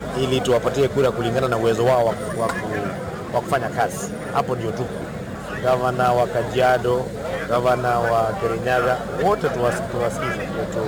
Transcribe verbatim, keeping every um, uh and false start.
ili tuwapatie kura kulingana na uwezo wao wa, wa, wa kufanya kazi. Hapo ndio tu. Gavana wa Kajiado, gavana wa Kirinyaga, wote tuwasikize.